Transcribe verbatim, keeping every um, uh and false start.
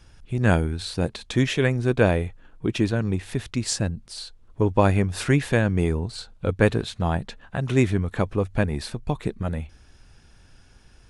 He knows that two shillings a day, which is only fifty cents, will buy him three fair meals, a bed at night, and leave him a couple of pennies for pocket money.